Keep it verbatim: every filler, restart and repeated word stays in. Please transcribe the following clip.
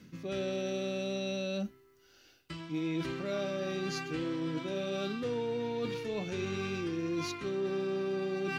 Give praise to the Lord, for he is good.